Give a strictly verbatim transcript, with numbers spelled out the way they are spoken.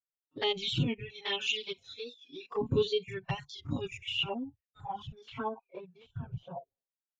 L'addition de l'énergie électrique est composée d'une partie production, transmission et distribution.